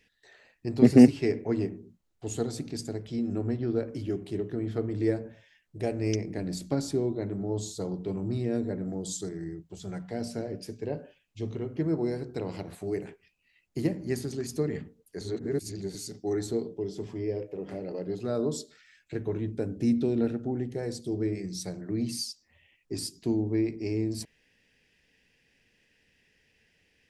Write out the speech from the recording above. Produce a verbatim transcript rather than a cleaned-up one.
Entonces Ujú. dije, oye, pues ahora sí que estar aquí no me ayuda y yo quiero que mi familia gane, gane espacio, ganemos autonomía, ganemos eh, pues una casa, etcétera. Yo creo que me voy a trabajar fuera. Y ya, y esa es la historia. Eso es, por, eso, por eso fui a trabajar a varios lados, recorrí tantito de la República, estuve en San Luis, estuve en